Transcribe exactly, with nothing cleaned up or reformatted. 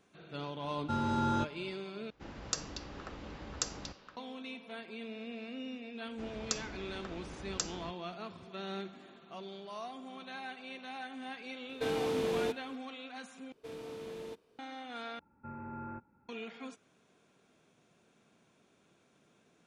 فإنه يعلم السر وأخفى الله لا إله إلا هو له الأسماء الحسنى